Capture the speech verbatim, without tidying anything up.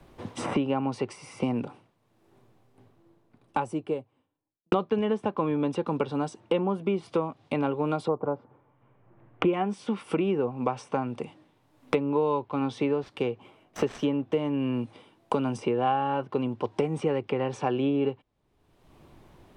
sigamos existiendo. Así que no tener esta convivencia con personas, hemos visto en algunas otras que han sufrido bastante. Tengo conocidos que se sienten con ansiedad, con impotencia de querer salir.